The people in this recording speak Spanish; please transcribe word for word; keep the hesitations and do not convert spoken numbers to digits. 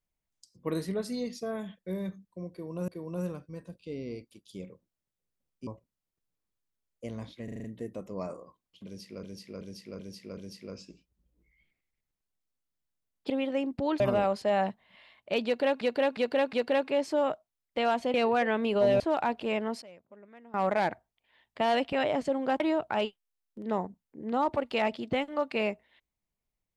Por decirlo así, esa es como que una, que una de las metas que, que quiero. Y en la frente tatuado, por decirlo, decirlo, decirlo, decirlo, decirlo así. Escribir de impulso, A ¿verdad? ver, O sea, eh, yo creo, yo creo, yo creo, yo creo que eso te va a hacer que, bueno, amigo, de como, eso a que, no sé, por lo menos ahorrar. Cada vez que vayas a hacer un gasto, ahí, no, no, porque aquí tengo que